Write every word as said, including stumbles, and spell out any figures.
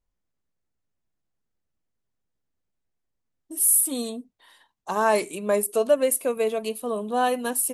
Sim. Ai, e- mas toda vez que eu vejo alguém falando, ai, nasci